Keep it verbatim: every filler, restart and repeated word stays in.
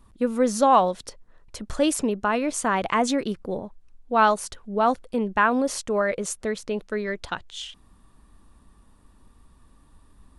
You've resolved to place me by your side as your equal, whilst wealth in boundless store is thirsting for your touch.